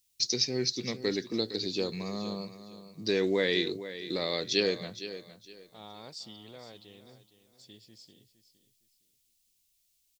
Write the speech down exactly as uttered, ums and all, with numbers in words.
Usted se ha visto una película que se llama The Whale, la ballena. Ah, sí, la ballena. Sí, sí, sí.